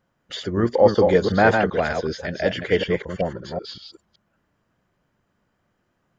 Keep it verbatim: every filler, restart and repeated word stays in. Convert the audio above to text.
The group also gives master classes and educational performances.